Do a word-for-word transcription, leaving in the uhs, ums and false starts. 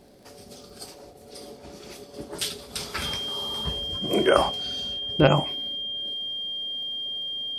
There you go. Now,